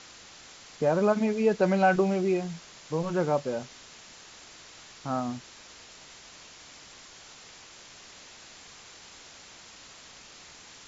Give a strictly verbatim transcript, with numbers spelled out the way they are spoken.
केरला में भी है, तमिलनाडु में भी है, दोनों जगह पे है। हाँ।